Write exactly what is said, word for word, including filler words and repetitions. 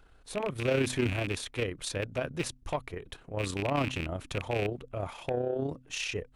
Some of those who had escaped said that this pocket was large enough to hold a whole ship.